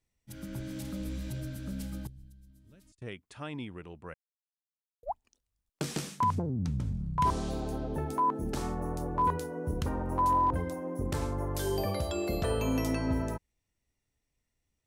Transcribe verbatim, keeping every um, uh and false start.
Let's take tiny riddle break.